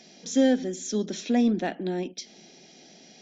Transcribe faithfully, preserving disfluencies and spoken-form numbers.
Observers saw the flame that night.